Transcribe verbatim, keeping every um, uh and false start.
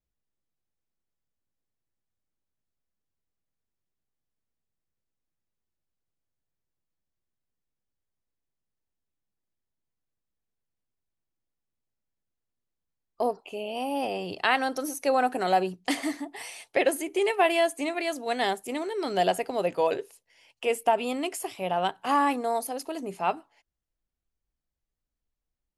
Ok. Ah, no, entonces qué bueno que no la vi. Pero sí tiene varias, tiene varias buenas. Tiene una en donde la hace como de golf, que está bien exagerada. Ay, no, ¿sabes cuál es mi fab?